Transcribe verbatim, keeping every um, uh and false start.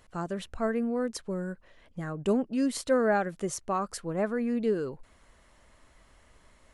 Father's parting words were, "Now don't you stir out of this box, whatever you do."